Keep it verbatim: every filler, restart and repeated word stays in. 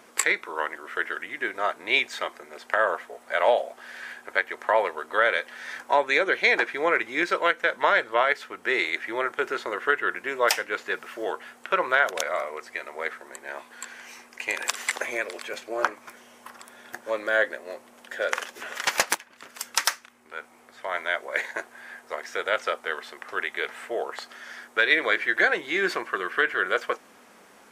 taper on your refrigerator. You do not need something this powerful at all. In fact, you'll probably regret it. On the other hand, if you wanted to use it like that, my advice would be, if you wanted to put this on the refrigerator, do like I just did before. Put them that way. Oh, it's getting away from me now. Can't handle just one, one magnet won't cut it. But it's fine that way. Like I said, that's up there with some pretty good force. But anyway, if you're going to use them for the refrigerator, that's what